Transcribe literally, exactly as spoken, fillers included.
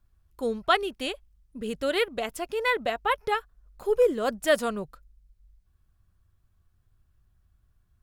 কোম্পানিতে ভেতরের বেচাকেনার ব্যাপারটা খুবই লজ্জাজনক।